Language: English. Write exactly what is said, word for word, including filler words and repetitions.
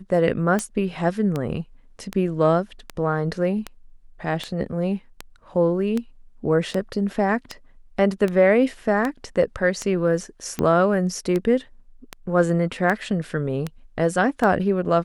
that it must be heavenly to be loved blindly, passionately, wholly, worshipped in fact, and the very fact that Percy was slow and stupid was an attraction for me, as I thought he would love